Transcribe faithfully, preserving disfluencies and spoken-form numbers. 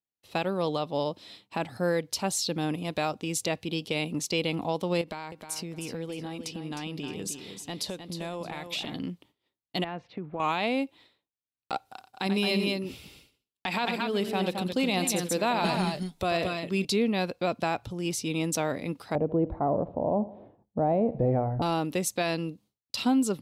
federal level had heard testimony about these deputy gangs dating all the way back, back to the to early nineteen nineties and took and no, no action. And as to why, uh, I mean, I mean I haven't, I haven't really found, really found a complete, a complete answer, answer for that, for that but, but we do know that, that police unions are incredibly powerful, right? They are. Um, they spend tons of